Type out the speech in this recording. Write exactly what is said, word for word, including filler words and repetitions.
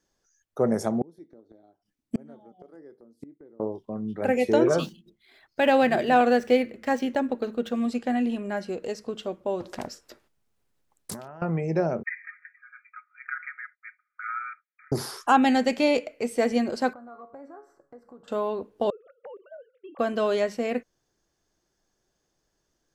con esa música, o sea, bueno, de pronto No. reggaetón sí, pero con Reggaetón rancheras, sí. Pero bueno, la verdad es que casi tampoco escucho música en el gimnasio, escucho podcast. ah, mira, A menos de que esté haciendo, o sea, cuando hago pesas, escucho podcast. Cuando voy a hacer